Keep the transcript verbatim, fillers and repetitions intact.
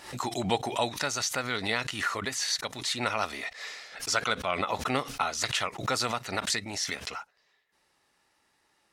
U boku auta zastavil nějaký chodec s kapucí na hlavě. Zaklepal na okno a začal ukazovat na přední světla.